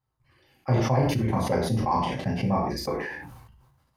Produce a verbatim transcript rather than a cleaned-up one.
I tried to reconstruct the central object and came up with this photo.